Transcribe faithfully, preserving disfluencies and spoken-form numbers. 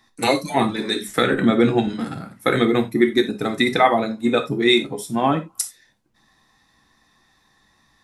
اه طبعا، لان الفرق ما بينهم الفرق ما بينهم كبير جدا. انت لما تيجي تلعب على نجيله طبيعي او صناعي،